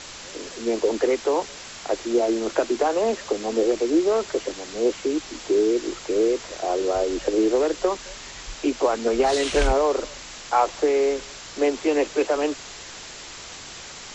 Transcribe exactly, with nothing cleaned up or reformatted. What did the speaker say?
Y en concreto, aquí hay unos capitanes con nombres y apellidos, que son Messi, Piqué, Busquets, Alba y Sergi Roberto, y cuando ya el entrenador hace mención expresamente